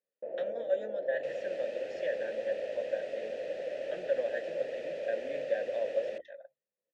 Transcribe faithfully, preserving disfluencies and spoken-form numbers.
اما آیا ما در حس نادرستی از همین اتفاق رفته‌ایم؟ آن به راحتی با کلید بر روی جعبه آغاز می‌شود.